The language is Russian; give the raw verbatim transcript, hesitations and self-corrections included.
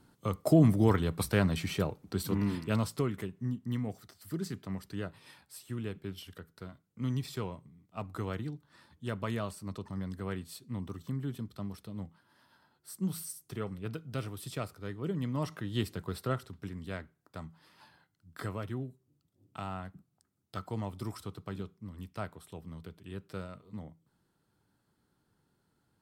ком в горле я постоянно ощущал. То есть вот mm. я настолько не, не мог вот это выразить, потому что я с Юлей, опять же, как-то, ну, не все обговорил. Я боялся на тот момент говорить, ну, другим людям, потому что, ну, с, ну, стрёмно. Я д- даже вот сейчас, когда я говорю, немножко есть такой страх, что, блин, я там говорю о таком, а вдруг что-то пойдет, ну, не так, условно, вот это. И это, ну...